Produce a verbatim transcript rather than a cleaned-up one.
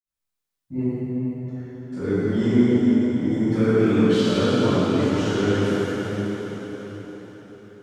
مم. طيب مين مين طيب اللي ما اشتغلش وما عجبوش وشغال دلوقتي؟